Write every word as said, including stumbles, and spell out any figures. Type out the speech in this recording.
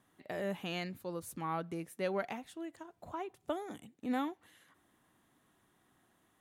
a handful of small dicks that were actually quite fun, you know?